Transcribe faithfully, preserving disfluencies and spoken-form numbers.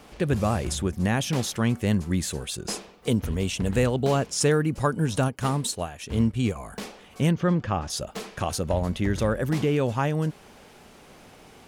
advice with national strength and resources. Information available at ceritypartners.com slash NPR. And from CASA. CASA volunteers are everyday Ohioans